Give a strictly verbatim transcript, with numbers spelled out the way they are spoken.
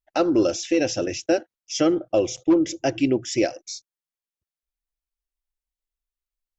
amb l'esfera celeste són els punts equinoccials.